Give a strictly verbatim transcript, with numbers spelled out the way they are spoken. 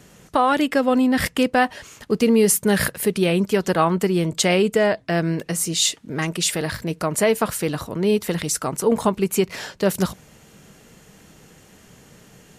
Paarungen, die ich euch gebe. Und ihr müsst euch für die eine oder andere entscheiden. Ähm, es ist manchmal vielleicht nicht ganz einfach, vielleicht auch nicht, vielleicht ist es ganz unkompliziert. Ihr dürft euch